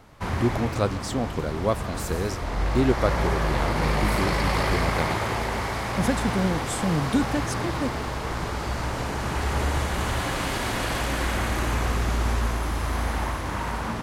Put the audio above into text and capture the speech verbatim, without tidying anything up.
de contradiction entre la loi française et le pacte européen, mais plutôt une complémentarité. En fait, ce sont deux textes complets.